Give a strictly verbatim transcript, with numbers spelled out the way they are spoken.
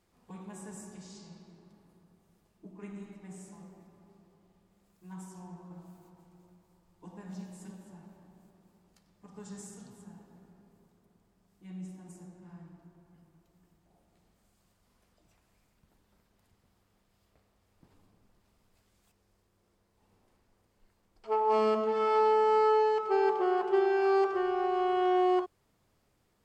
Pojďme se ztišit, uklidnit mysl, naslouchat, otevřít srdce, protože srdce je místem setkání.